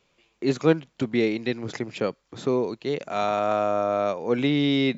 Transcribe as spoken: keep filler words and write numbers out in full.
it's going to be a Indian Muslim shop so okay uh only